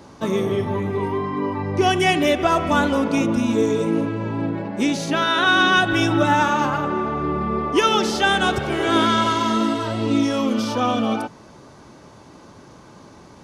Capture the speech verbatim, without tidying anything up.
Yonye neba kwalo gidiye. He shall me well. You shall not cry. You shall not